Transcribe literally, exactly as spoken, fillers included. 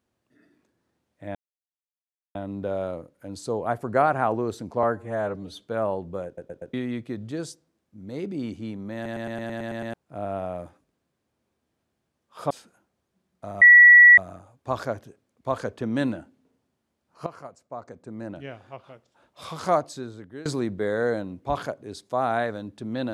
And and, uh, and so I forgot how Lewis and Clark had them spelled, but you, you could just, maybe he meant uh, uh, Pachatimina. Chachatz Pachatimina. Yeah, Chachatz. Chachatz is a grizzly bear, and Pachat is five, and Timina